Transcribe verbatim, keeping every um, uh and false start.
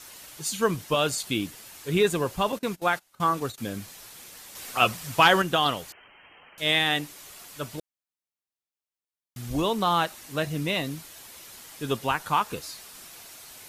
This is from BuzzFeed. But he is a Republican black congressman, uh, Byron Donalds. And the black will not let him in to the Black Caucus.